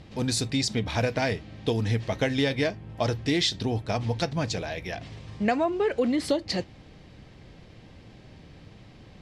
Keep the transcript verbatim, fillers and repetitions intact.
उन्नीस सौ तीस में भारत आए तो उन्हें पकड़ लिया गया और देशद्रोह का मुकदमा चलाया गया। नवंबर उन्नीस सौ छत्तीस